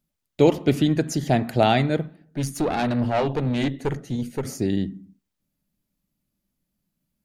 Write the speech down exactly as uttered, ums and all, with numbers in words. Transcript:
Dort befindet sich ein kleiner, bis zu einem halben Meter tiefer See.